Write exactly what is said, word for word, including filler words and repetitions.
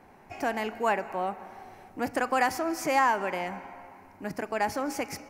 en el cuerpo, nuestro corazón se abre, nuestro corazón se expande.